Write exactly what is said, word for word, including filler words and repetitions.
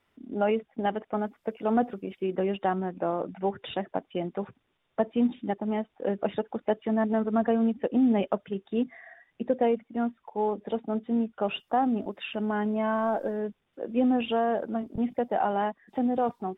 no jest nawet ponad sto kilometrów, jeśli dojeżdżamy do dwóch, trzech pacjentów. Pacjenci natomiast w ośrodku stacjonarnym wymagają nieco innej opieki i tutaj w związku z rosnącymi kosztami utrzymania wiemy, że no niestety, ale ceny rosną.